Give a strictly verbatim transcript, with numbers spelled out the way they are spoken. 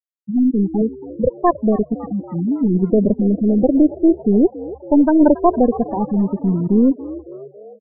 Tentu berkat dari ketaatan yang juga bersama-sama berdiskusi tentang berkat dari ketaatan itu sendiri,